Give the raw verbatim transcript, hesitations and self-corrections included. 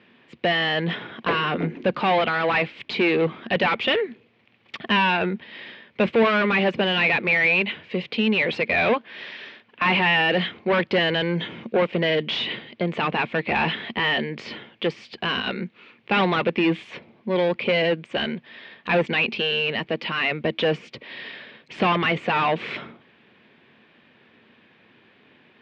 It's been um, the call in our life to adoption. Um, before my husband and I got married fifteen years ago, I had worked in an orphanage in South Africa and just um, fell in love with these little kids, and I was nineteen at the time, but just saw myself